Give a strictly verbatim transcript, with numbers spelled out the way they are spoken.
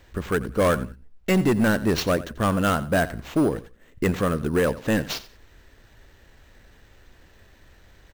preferred the garden, and did not dislike to promenade back and forth in front of the railed fence.